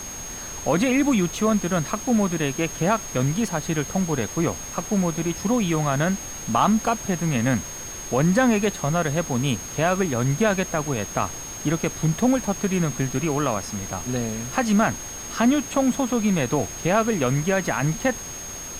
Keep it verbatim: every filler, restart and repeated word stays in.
어제 일부 유치원들은 학부모들에게 개학 연기 사실을 통보를 했고요. 학부모들이 주로 이용하는 맘카페 등에는 원장에게 전화를 해보니 개학을 연기하겠다고 했다. 이렇게 분통을 터뜨리는 글들이 올라왔습니다. 네. 하지만 한유총 소속임에도 개학을 연기하지 않겠,